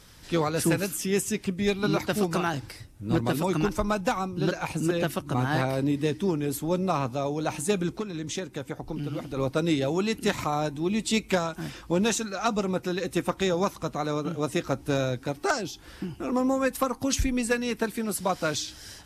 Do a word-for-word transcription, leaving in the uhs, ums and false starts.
كيو على سند سياسي كبير للحكومه. متفق معك، متفق يكون فما دعم للاحزاب، متفق معك، نداء تونس والنهضه والاحزاب الكل اللي مشاركه في حكومه الوحده الوطنيه والاتحاد واليوتشيكا والناس اللي ابرمت الاتفاقيه وثقت على وثيقه كرتاج، نورمالمون ما يتفرقوش في ميزانيه ألفين وسبعطاش.